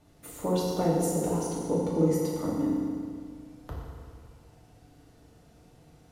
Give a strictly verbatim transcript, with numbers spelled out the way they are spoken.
forced by the Sebastopol Police Department.